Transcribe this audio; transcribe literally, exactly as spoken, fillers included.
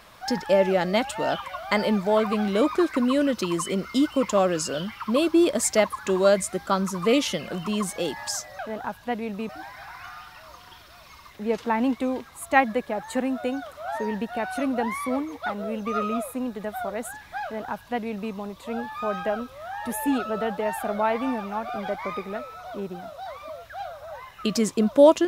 area network and involving local communities in ecotourism may be a step towards the conservation of these apes. Well, after that we'll be, we are planning to start the capturing thing. So we'll be capturing them soon and we'll be releasing into the forest. Then after that we'll be monitoring for them to see whether they are surviving or not in that particular area. It is important